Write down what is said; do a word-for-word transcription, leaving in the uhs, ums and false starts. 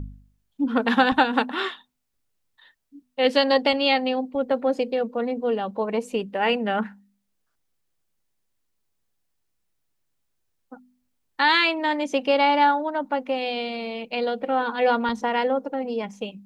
Eso no tenía ni un punto positivo por ningún lado, pobrecito. Ay, no. Ay, no, ni siquiera era uno para que el otro a- lo amasara al otro y así.